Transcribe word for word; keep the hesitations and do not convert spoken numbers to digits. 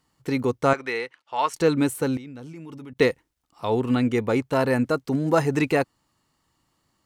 ರಾತ್ರಿ ಗೊತ್ತಾಗ್ದೇ ಹಾಸ್ಟೆಲ್ ಮೆಸ್ಸಲ್ಲಿ ನಲ್ಲಿ ಮುರ್ದ್ಬಿಟ್ಟೆ, ಅವ್ರ್ ನಂಗೆ ಬೈತಾರೆ ಅಂತ ತುಂಬಾ ಹೆದ್ರಿಕೆ ಆಗ್ತಿದೆ.